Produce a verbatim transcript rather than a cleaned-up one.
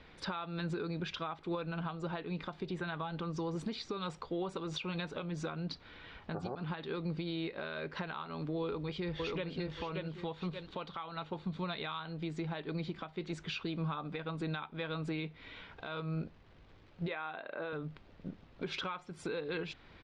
haben, wenn sie irgendwie bestraft wurden. Dann haben sie halt irgendwie Graffitis an der Wand und so. Es ist nicht besonders groß, aber es ist schon ganz amüsant. Dann Aha. sieht man halt irgendwie, äh, keine Ahnung, wo irgendwelche Studenten von Studenten vor, fünf, vor dreihundert, vor fünfhundert Jahren, wie sie halt irgendwelche Graffitis geschrieben haben, während sie, während sie ähm, ja, äh, Strafsitz, äh,